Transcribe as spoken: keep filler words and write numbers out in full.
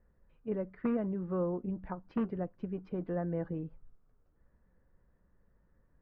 Il accrut à nouveau une partie de l'activité de la mairie.